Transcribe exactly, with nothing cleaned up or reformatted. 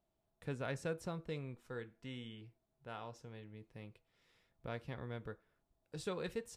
Because I said something for D that also made me think, but I can't remember. So if it's